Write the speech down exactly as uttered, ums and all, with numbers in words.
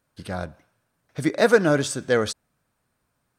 God. Have you ever noticed that there are